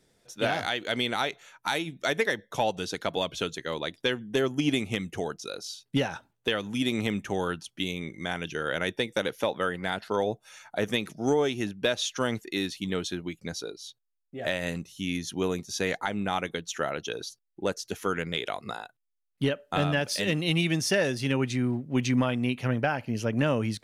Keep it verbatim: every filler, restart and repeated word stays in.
That, yeah. I, I mean, I, I, I think I called this a couple episodes ago. Like they're they're leading him towards this. Yeah, they're leading him towards being manager, and I think that it felt very natural. I think Roy, his best strength is he knows his weaknesses, yeah, and he's willing to say, "I'm not a good strategist. Let's defer to Nate on that." Yep, and um, that's and, and, and even says, you know, would you would you mind Nate coming back? And he's like, no, he's